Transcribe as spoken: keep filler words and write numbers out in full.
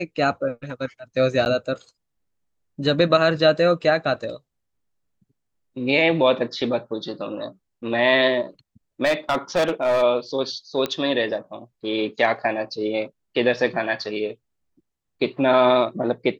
क्या प्रेफर करते हो ज्यादातर? जब भी बाहर जाते हो क्या खाते हो? ये बहुत अच्छी बात पूछी तुमने। मैं मैं अक्सर अ, सोच सोच में ही रह जाता हूँ कि क्या खाना चाहिए, किधर से खाना चाहिए, कितना, मतलब कि